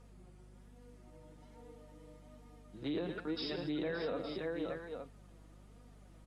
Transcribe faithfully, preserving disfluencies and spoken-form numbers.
The increase in the area of the area